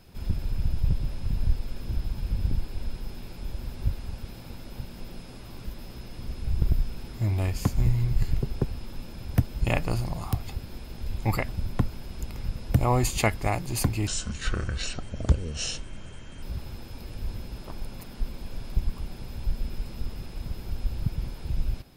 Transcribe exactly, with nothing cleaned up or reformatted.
And I think, yeah, it doesn't allow it. Okay. I always check that just in case.